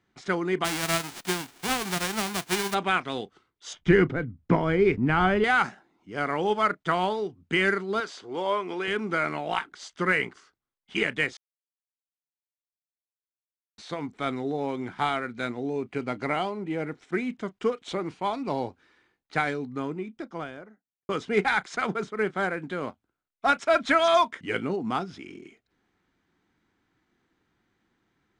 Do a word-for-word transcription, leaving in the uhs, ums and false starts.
Only by your own skill floundering on the field of battle. Stupid boy, know ya? You're over tall, beardless, long-limbed, and lack strength. Here, this. Something long, hard, and low to the ground, you're free to toots and fondle. Child, no need to glare. 'Twas me axe I was referring to. That's a joke! You know, Muzzy.